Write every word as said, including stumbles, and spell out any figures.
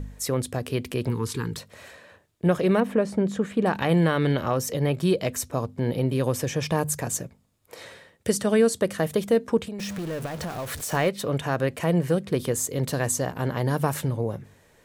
Sanktionspaket gegen Russland. Noch immer flössen zu viele Einnahmen aus Energieexporten in die russische Staatskasse. Pistorius bekräftigte, Putin spiele weiter auf Zeit und habe kein wirkliches Interesse an einer Waffenruhe.